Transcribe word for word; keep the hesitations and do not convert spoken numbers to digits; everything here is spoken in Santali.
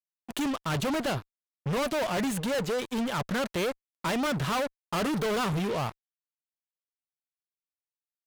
ᱠᱤᱢ ᱟᱸᱡᱚᱢᱮᱫᱟ? ᱱᱚᱣᱟ ᱫᱚ ᱟᱹᱲᱤᱥ ᱜᱮᱭᱟ ᱡᱮ ᱤᱧ ᱟᱯᱱᱟᱨ ᱛᱮ ᱟᱭᱢᱟ ᱫᱷᱟᱣ ᱟᱹᱨᱩ ᱫᱚᱲᱦᱟ ᱦᱩᱭᱩᱜᱼᱟ ᱾